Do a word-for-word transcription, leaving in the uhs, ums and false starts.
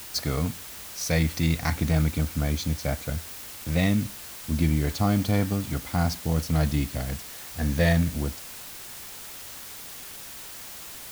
school, safety, academic information, et cetera. Then we'll give you your timetables, your passports and I D cards, and then with